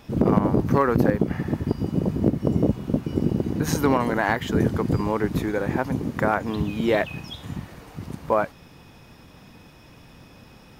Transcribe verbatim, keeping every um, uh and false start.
um, prototype. This is the one I'm going to actually hook up the motor to that I haven't gotten yet, but